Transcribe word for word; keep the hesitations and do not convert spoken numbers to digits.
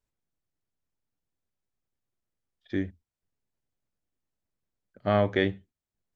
Sí. Ah, ok.